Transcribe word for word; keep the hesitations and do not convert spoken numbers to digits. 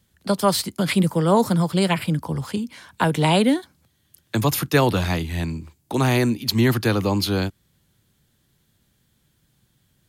Dat was een gynaecoloog, een hoogleraar gynaecologie uit Leiden. En wat vertelde hij hen? Kon hij hen iets meer vertellen dan ze...